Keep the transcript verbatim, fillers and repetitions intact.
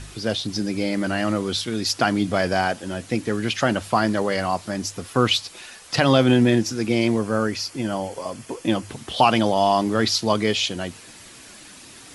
possessions in the game, and Iona was really stymied by that. And I think they were just trying to find their way in offense. The first ten, eleven minutes of the game were very, you know, uh, you know, p- plodding along, very sluggish. And I,